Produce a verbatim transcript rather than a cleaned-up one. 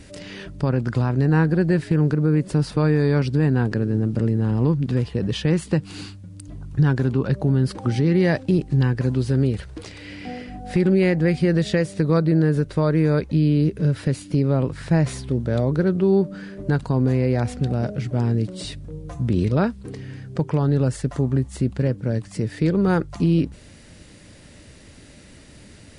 Pored glavne nagrade, film Grbavica osvojio još dve nagrade na Berlinalu dve hiljade šeste. nagradu ekumenskog žirija i nagradu za mir. Film je dve hiljade šeste. godine zatvorio i festival Fest u Beogradu, na kome je Jasmila Žbanić bila. Poklonila se publici pre projekcije filma i